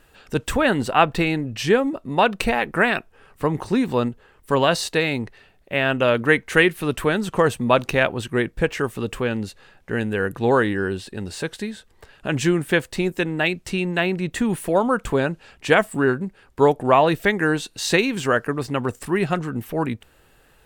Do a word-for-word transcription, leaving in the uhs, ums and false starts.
The Twins obtained Jim Mudcat Grant from Cleveland for less staying, and a great trade for the Twins. Of course, Mudcat was a great pitcher for the Twins during their glory years in the sixties. On June fifteenth in nineteen ninety-two, former Twin Jeff Reardon broke Rollie Fingers' saves record with number three hundred forty.